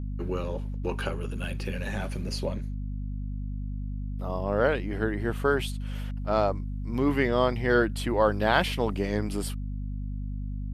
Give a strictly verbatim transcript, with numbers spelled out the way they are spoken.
We'll we'll cover the nineteen and a half in this one. All right, you heard it here first. Um, moving on here to our national games this